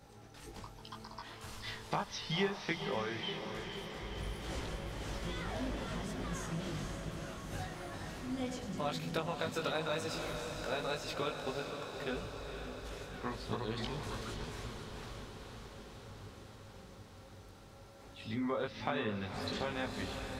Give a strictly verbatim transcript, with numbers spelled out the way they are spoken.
Was hier fickt euch? Oh, ich krieg doch noch ganze dreiunddreißig, dreiunddreißig Gold pro Kill. Ich liege überall Fallen, das ist total nervig.